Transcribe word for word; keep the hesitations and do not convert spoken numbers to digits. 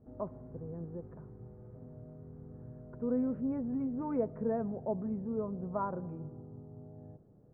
ostry języka, który już nie zlizuje kremu, oblizując wargi,